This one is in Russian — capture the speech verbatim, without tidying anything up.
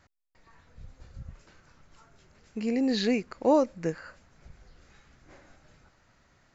геленджик отдых